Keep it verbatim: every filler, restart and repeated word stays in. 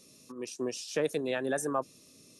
مش مش شايف إن يعني لازم